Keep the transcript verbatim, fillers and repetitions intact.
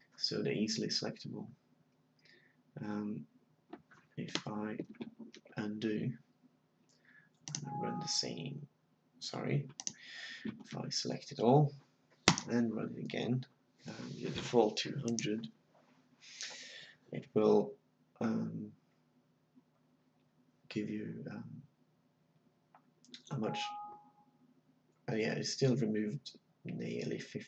so they're easily selectable. Um, if I undo and run the same, sorry, if I select it all and run it again, um, the default two hundred, it will um, give you um, how much. Oh yeah, it's still removed nearly fifty